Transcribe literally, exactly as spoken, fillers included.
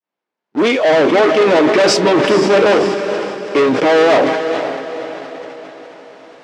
We are working on Cosmo two point oh in parallel.